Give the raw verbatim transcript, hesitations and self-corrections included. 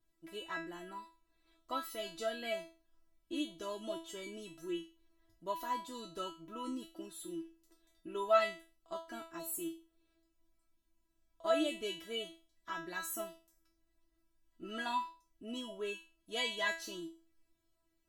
Gé ablanor kor fejole idor mochue nibue bofaju dor gblu ni kunsu lowan okan ase oye degré ablason mlon niwe ye yachin